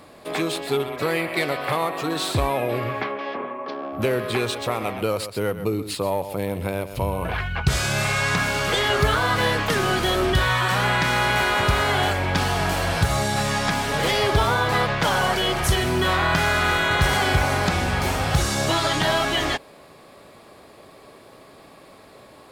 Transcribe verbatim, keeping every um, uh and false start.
Just a drink and a country song. They're just trying to dust their boots off and have fun. They're running through the night. They wanna party tonight. Pulling up in the